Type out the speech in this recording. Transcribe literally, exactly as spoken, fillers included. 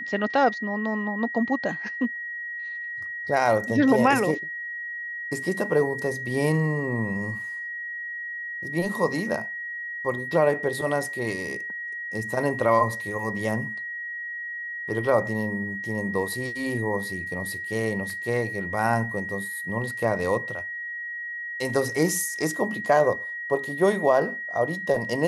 se notaba, pues, no, no, no, no computa. Claro, te Eso es lo entiendo. Es malo. que, es que esta pregunta es bien, es bien jodida. Porque claro, hay personas que están en trabajos que odian, pero claro, tienen, tienen dos hijos y que no sé qué, y no sé qué, que el banco, entonces no les queda de otra. Entonces es, es complicado, porque yo igual, ahorita en, en